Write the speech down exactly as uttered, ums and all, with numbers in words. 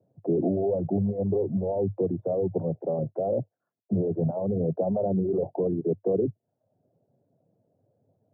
que hubo algún miembro no autorizado por nuestra bancada, ni de Senado, ni de Cámara, ni de los codirectores,